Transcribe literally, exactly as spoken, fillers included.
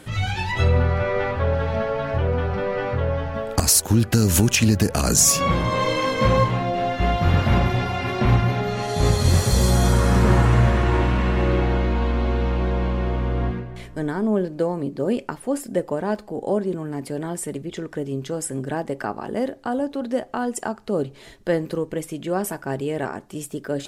Ascultă vocile de azi. În anul două mii doi a fost decorat cu Ordinul Național Serviciul Credincios în grad de cavaler, alături de alți actori, pentru prestigioasa carieră artistică